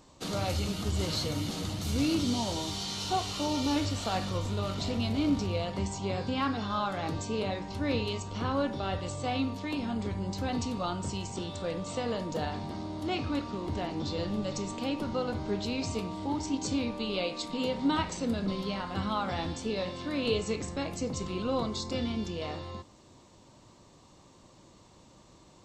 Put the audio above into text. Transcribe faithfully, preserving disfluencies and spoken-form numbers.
Riding position. Read more. Top four motorcycles launching in India this year. The Yamaha M T zero three is powered by the same three hundred twenty-one c c twin-cylinder, liquid-cooled engine that is capable of producing forty-two b h p of maximum. The Yamaha M T zero three is expected to be launched in India